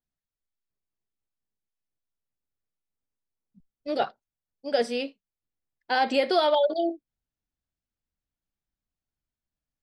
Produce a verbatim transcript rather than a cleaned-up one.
Enggak, enggak sih. Eh, dia tuh awalnya